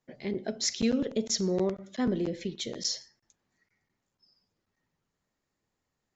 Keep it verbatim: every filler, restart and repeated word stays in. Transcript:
and obscure its more familiar features.